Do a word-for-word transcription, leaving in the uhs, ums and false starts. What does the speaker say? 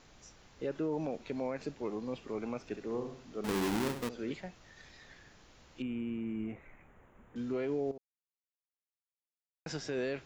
Ella tuvo como que moverse por unos problemas que tuvo donde vivía con su hija. Y luego suceder